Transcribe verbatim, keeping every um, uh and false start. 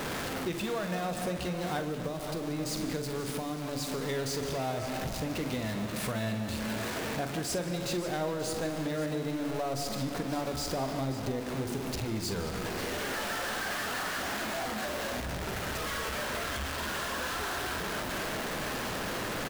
If you are now thinking I rebuffed Elise because of her fondness for Air Supply, think again, friend. After seventy-two hours spent marinating in lust, you could not have stopped my dick with a taser.